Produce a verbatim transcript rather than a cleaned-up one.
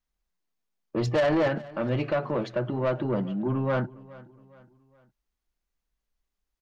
Beste aldean, Amerikako Estatu Batuen inguruan